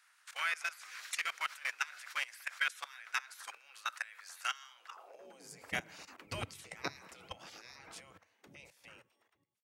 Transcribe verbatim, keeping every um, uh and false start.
coisas, tive a oportunidade de conhecer personalidades do mundo da televisão, da música, do teatro, do rádio, enfim.